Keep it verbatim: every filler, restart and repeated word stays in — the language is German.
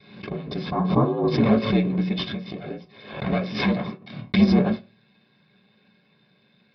Und das war voll sehr aufregend, ein bisschen stressig alles. Aber es ist halt auch diese